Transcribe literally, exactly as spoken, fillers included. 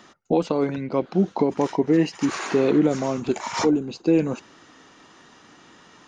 Osaühing Abuko pakub Eestist ülemaailmset kolimisteenust.